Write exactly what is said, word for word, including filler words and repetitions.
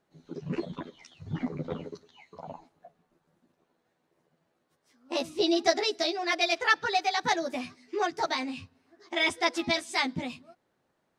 È finito dritto in una delle trappole della palude. Molto bene. Restaci per sempre.